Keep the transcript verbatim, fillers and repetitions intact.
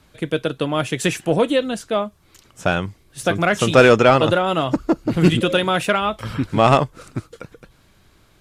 Taky Petr Tomášek. Jsi v pohodě dneska? Jsem. Jsi tak mračí. Jsem tady od rána. Od rána. Vždyť to tady máš rád. Mám.